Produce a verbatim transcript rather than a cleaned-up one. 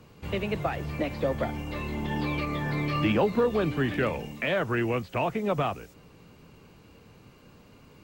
Saving advice next Oprah. The Oprah Winfrey Show. Everyone's talking about it.